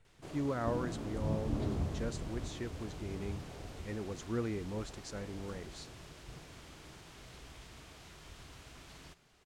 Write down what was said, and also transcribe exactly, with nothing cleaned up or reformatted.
A few hours we all knew just which ship was gaining, and it was really a most exciting race.